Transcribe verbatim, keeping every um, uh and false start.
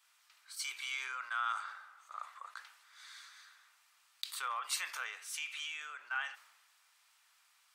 C P U, nah. Oh, fuck. So I'm just gonna tell you, C P U nine